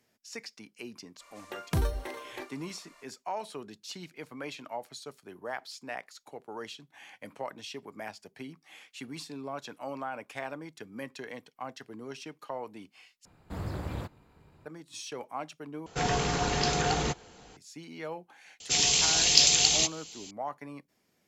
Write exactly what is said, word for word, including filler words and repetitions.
sixty agents on her team. Denise is also the Chief Information Officer for the Wrap Snacks Corporation in partnership with Master P. She recently launched an online academy to mentor into entrepreneurship called the Academy to show entrepreneurs, C E O, to retire as an owner through marketing